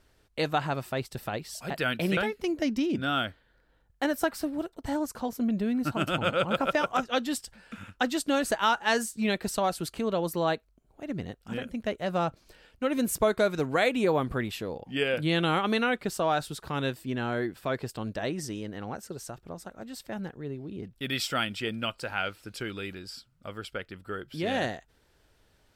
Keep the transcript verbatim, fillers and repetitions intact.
ever have a face-to-face? I don't think... I don't think they did. No. And it's like, so what, what the hell has Coulson been doing this whole time? Like I found, I, I just I just noticed that as, you know, Casillas was killed, I was like, wait a minute. I yeah. don't think they ever, not even spoke over the radio, I'm pretty sure. Yeah. You know, I mean, I know Casillas was kind of, you know, focused on Daisy and, and all that sort of stuff, but I was like, I just found that really weird. It is strange, yeah, not to have the two leaders of respective groups. Yeah. yeah.